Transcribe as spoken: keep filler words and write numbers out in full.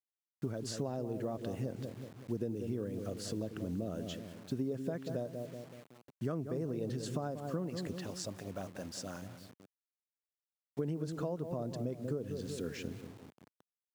who had slyly dropped a hint, within the hearing of Selectman Mudge, to the effect that young Bailey and his five cronies could tell something about them signs. When he was called upon to make good his assertion,